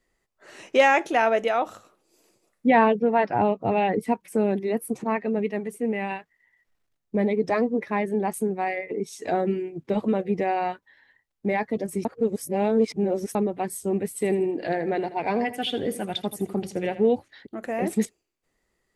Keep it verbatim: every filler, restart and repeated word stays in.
Ja, klar, bei dir auch. Ja, soweit auch. Aber ich habe so die letzten Tage immer wieder ein bisschen mehr meine Gedanken kreisen lassen, weil ich ähm, doch immer wieder merke, dass ich bewusster mich in das komme, was so ein bisschen äh, in meiner Vergangenheit zwar schon ist, aber trotzdem kommt es mir wieder hoch. Okay. Das